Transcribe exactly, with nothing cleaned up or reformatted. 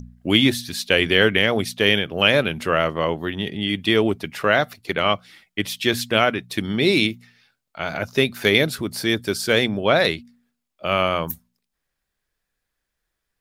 We used to stay there. Now we stay in Atlanta and drive over, and you, you deal with the traffic and all. It's just not it to me. I, I think fans would see it the same way. Um,